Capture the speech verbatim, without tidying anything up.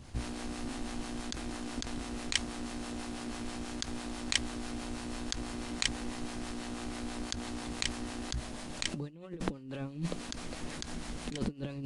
Bueno, le pondrán, lo tendrán